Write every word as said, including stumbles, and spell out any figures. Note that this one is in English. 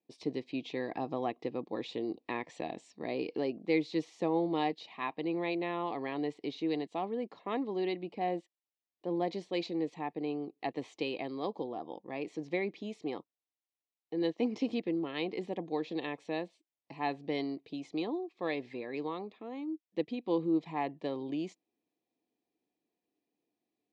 to the future of elective abortion access, right? Like, there's just so much happening right now around this issue, and it's all really convoluted because the legislation is happening at the state and local level, right? So it's very piecemeal. And the thing to keep in mind is that abortion access has been piecemeal for a very long time. The people who've had the least